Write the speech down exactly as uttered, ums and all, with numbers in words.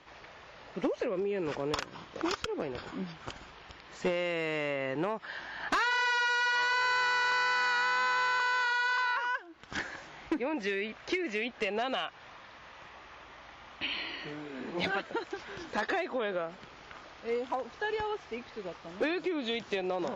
どうすれば見えるのかね。こうすればいいのか、うん、せーの、あーきゅうじゅういってんなな。やっぱ高い声が。えー、ふたり合わせていくつだったの？えー、きゅうじゅういってんなな。